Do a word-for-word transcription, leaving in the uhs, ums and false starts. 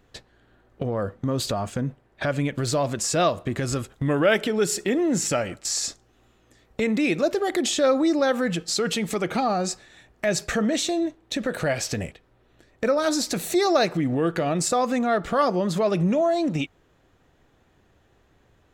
Or, most often, having it resolve itself because of miraculous insights. Indeed, let the record show we leverage searching for the cause as permission to procrastinate. It allows us to feel like we work on solving our problems while ignoring the